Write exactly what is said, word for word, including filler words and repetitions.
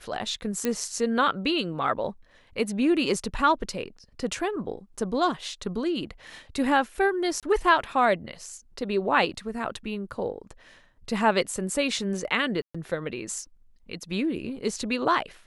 Flesh consists in not being marble. Its beauty is to palpitate, to tremble, to blush, to bleed, to have firmness without hardness, to be white without being cold, to have its sensations and its infirmities. Its beauty is to be life,